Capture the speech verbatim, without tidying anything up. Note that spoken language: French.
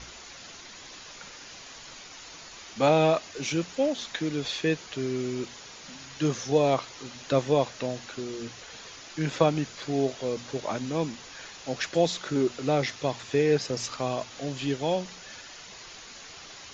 Bah, je pense que le fait euh, de voir, d'avoir donc euh, une famille pour, euh, pour un homme, donc je pense que l'âge parfait, ça sera environ